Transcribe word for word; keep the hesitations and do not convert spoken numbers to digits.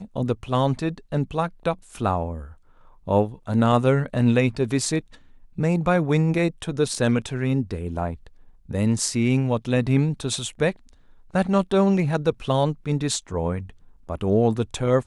on the planted and plucked up flower of another and later visit made by Wingate to the cemetery in daylight, then seeing what led him to suspect that not only had the plant been destroyed, but all the turf